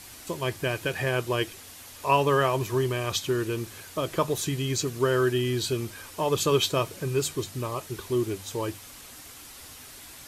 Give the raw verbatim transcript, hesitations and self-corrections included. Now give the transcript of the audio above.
something like that, that had like all their albums remastered and a couple C Ds of rarities and all this other stuff, and this was not included. So I